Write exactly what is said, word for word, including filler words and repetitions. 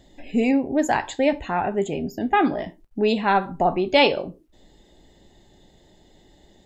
who was actually a part of the Jameson family. We have Bobby Dale.